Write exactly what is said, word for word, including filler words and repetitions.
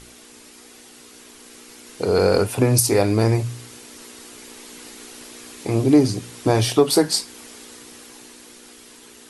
آه فرنسي، ألماني، إنجليزي. ماشي، توب ستة.